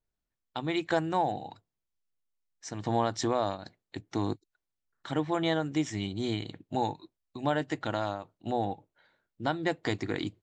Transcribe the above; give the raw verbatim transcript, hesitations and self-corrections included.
アメリカの、その友達は、えっと、カリフォルニアのディズニーに、もう生まれてから、もう何百回ってくらい行っ